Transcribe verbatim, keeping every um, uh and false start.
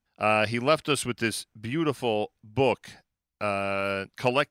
Uh, he left us with this beautiful book, uh, collect.